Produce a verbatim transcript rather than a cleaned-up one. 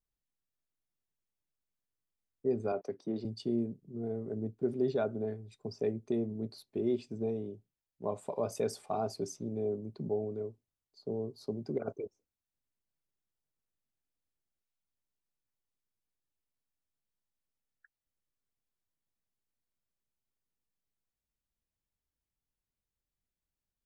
Exato, aqui a gente é, é muito privilegiado, né? A gente consegue ter muitos peixes, né? E o, afa- o acesso fácil, assim, né? É muito bom, né? Eu sou, sou muito grato.